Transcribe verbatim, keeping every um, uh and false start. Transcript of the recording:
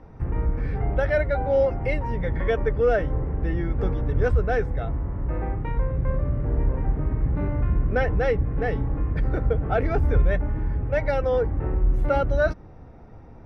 なかなかこうエンジンがかかってこないっていう時って皆さんないですか？ないないないありますよね。なんかあのスタートダッシュ